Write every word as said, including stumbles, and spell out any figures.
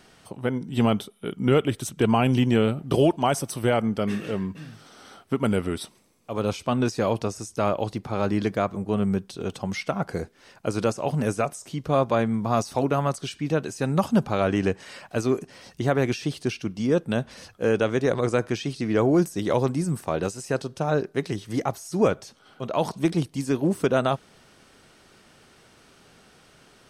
Wenn jemand nördlich des, der Main-Linie droht, Meister zu werden, dann ähm, wird man nervös. Aber das Spannende ist ja auch, dass es da auch die Parallele gab im Grunde mit äh, Tom Starke. Also, dass auch ein Ersatzkeeper beim H S V damals gespielt hat, ist ja noch eine Parallele. Also, ich habe ja Geschichte studiert, ne? Äh, da wird ja immer gesagt, Geschichte wiederholt sich, auch in diesem Fall. Das ist ja total, wirklich, wie absurd. Und auch wirklich diese Rufe danach.